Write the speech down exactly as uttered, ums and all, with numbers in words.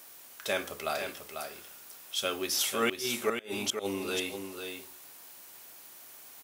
damper blade. Damper blade. So with three, so with three grains, grains on the, on the